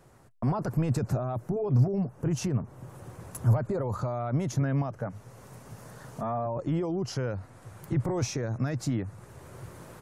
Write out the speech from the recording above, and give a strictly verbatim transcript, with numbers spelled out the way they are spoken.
Маток метит по двум причинам. Во-первых, меченая матка, ее лучше и проще найти